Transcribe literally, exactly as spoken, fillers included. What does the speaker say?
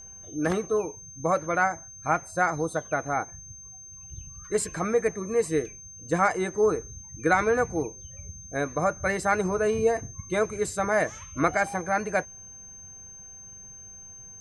नहीं तो बहुत बड़ा हादसा हो सकता था। इस खम्भे के टूटने से जहां एक और ग्रामीणों को बहुत परेशानी हो रही है, क्योंकि इस समय मकर संक्रांति का